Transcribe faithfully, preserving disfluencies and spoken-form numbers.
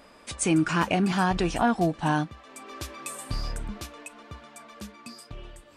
zehn Kilometer pro Stunde durch Europa.